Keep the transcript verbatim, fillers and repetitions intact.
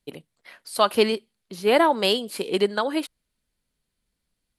ele. Só que ele, geralmente, ele não